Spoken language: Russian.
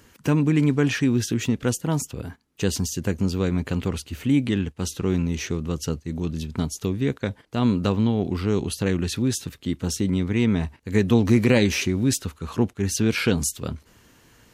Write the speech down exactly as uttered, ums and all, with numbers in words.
Там были небольшие выставочные пространства, в частности, так называемый конторский флигель, построенный еще в двадцатые годы девятнадцатого века. Там давно уже устраивались выставки, и в последнее время такая долгоиграющая выставка «Хрупкое совершенство».